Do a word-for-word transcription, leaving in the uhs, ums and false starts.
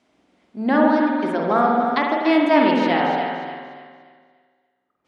No one is alone at the Pandemic Show.